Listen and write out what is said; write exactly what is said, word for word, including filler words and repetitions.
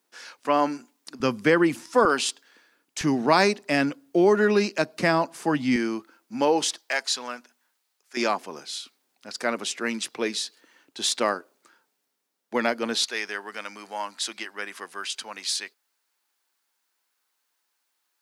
from the very first to write an orderly account for you, most excellent Theophilus. That's kind of a strange place to start. We're not going to stay there. We're going to move on. So get ready for verse twenty-six.